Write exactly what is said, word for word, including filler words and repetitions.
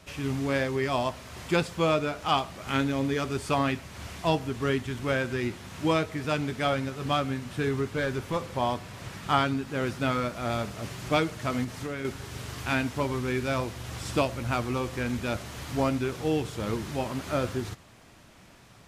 Where we are, just further up and on the other side of the bridge is where the work is undergoing at the moment to repair the footpath, and there is now a, a, a boat coming through, and probably they'll stop and have a look and uh, wonder also what on earth is